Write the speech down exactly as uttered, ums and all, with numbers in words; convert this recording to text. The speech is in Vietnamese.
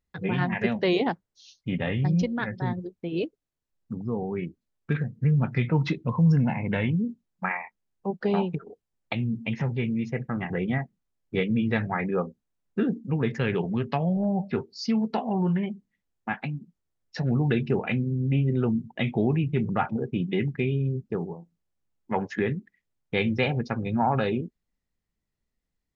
Mà Đấy hàng Hà thực thấy không? tế à? Thì đấy, Hàng trên mạng là là hàng thực tế. đúng rồi, tức là nhưng mà cái câu chuyện nó không dừng lại ở đấy mà Ok. nó kiểu anh anh sau khi anh đi xem căn nhà đấy nhá, thì anh đi ra ngoài đường, tức là lúc đấy trời đổ mưa to, kiểu siêu to luôn đấy, mà anh trong một lúc đấy kiểu anh đi lùng anh cố đi thêm một đoạn nữa thì đến một cái kiểu vòng xuyến, thì anh rẽ vào trong cái ngõ đấy,